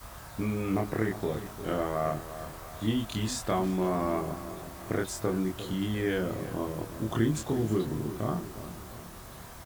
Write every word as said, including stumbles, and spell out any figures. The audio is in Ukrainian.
Наприклад, є якісь там представники українського вибору, так?